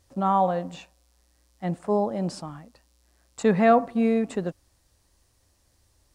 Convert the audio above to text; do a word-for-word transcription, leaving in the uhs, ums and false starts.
knowledge, and full insight to help you to the